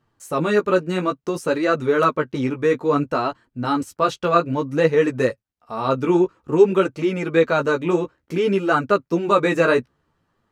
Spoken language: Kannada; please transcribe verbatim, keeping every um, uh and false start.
ಸಮಯಪ್ರಜ್ಞೆ ಮತ್ತು ಸರ್ಯಾದ್ ವೇಳಾಪಟ್ಟಿ ಇರ್ಬೇಕು ಅಂತ ನಾನ್ ಸ್ಪಷ್ಟವಾಗ್ ಮೊದ್ಲೇ ಹೇಳಿದ್ದೆ, ಆದ್ರೂ ರೂಮ್ಗಳ್ ಕ್ಲೀನ್ ಇರ್ಬೇಕಾದಾಗ್ಲೂ ಕ್ಲೀನ್ ಇಲ್ಲ ಅಂತ ತುಂಬಾ ಬೇಜಾರಾಯ್ತು.